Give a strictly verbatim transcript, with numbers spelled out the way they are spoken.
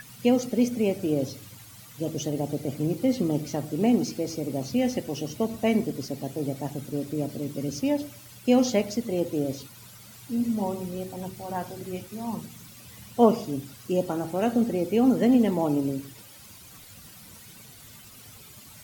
και ως τρεις τριετιές. Για τους εργατοτεχνίτες με εξαρτημένη σχέση εργασίας σε ποσοστό πέντε τοις εκατό για κάθε τριετία προϋπηρεσίας και ως έξι τριετιές. Είναι μόνιμη η επαναφορά των τριετιών? Όχι, η επαναφορά των τριετιών δεν είναι μόνιμη.